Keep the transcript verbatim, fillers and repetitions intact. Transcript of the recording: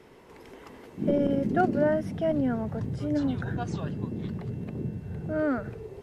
えーとブラウスキャニオンはこっちの方か。うん。